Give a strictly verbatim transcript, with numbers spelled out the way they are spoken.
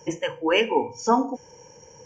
este juego son